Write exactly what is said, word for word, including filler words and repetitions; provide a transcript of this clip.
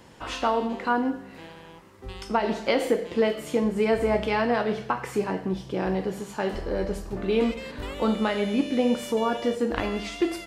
abstauben kann, weil ich esse Plätzchen sehr, sehr gerne, aber ich backe sie halt nicht gerne. Das ist halt äh, das Problem. Und meine Lieblingssorte sind eigentlich Spitzbuben.